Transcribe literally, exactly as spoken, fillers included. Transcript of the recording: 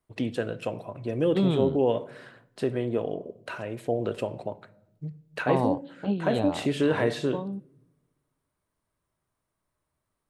地震的状况，也没有听说嗯，过这边有台风的状况。嗯台风，哦，哎台风其呀，实还台是风，